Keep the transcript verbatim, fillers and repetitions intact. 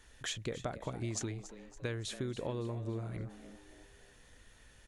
should get back quite easily. There is food all along the line.